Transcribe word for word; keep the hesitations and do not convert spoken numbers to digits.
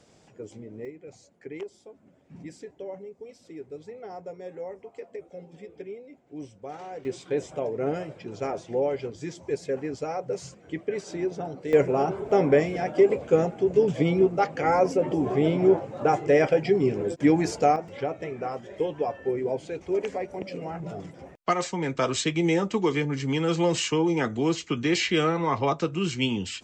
mineiras cresçam e se tornem conhecidas. E nada melhor do que ter como vitrine os bares, restaurantes, as lojas especializadas que precisam ter lá também aquele canto do vinho da casa, do vinho da terra de Minas. E o Estado já tem dado todo o apoio ao setor e vai continuar dando. Para fomentar o segmento, o governo de Minas lançou em agosto deste ano a Rota dos Vinhos,